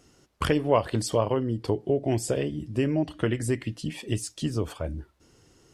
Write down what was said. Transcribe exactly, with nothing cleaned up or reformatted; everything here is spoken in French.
Prévoir qu'il soit remis au Haut Conseil démontre que l'exécutif est schizophrène.